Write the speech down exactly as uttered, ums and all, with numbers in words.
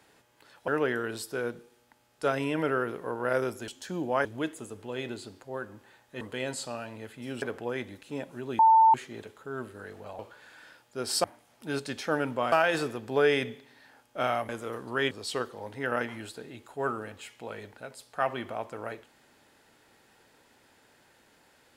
Earlier is the diameter, or rather the too wide width of the blade is important. In bandsawing, if you use a blade, you can't really negotiate a curve very well. The size is determined by the size of the blade, um, by the radius of the circle. And here I used a quarter inch blade. That's probably about the right